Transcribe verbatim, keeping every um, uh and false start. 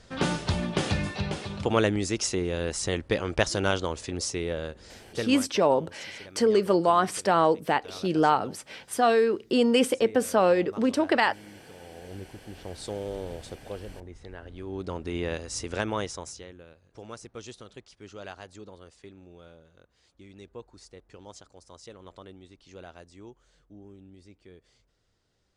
Pour moi, la musique, c'est, euh, c'est un personnage dans le film. C'est, euh, his job to live a lifestyle that he loves. So in this episode, we talk about... On écoute une chanson, on se projette dans des scénarios, dans des, euh, c'est vraiment essentiel. Pour moi, c'est pas juste un truc qui peut jouer à la radio dans un film où euh, il y a une époque où c'était purement circonstanciel. On entendait une musique qui joue à la radio ou une musique... Euh,